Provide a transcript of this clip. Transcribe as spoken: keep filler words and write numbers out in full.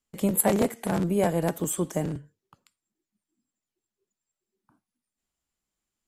Ekintzailek tranbia geratu zuten.